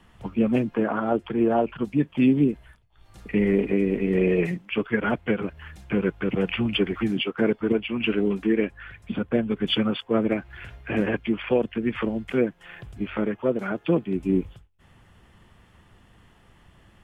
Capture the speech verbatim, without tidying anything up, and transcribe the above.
ovviamente ha altri, altri obiettivi e, e, e giocherà per, per, per raggiungerli, quindi giocare per raggiungere vuol dire, sapendo che c'è una squadra eh, più forte di fronte, di fare quadrato, di, di